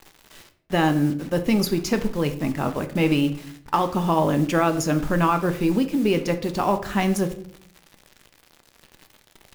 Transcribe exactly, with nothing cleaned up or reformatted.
than the things we typically think of, like maybe alcohol and drugs and pornography. We can be addicted to all kinds of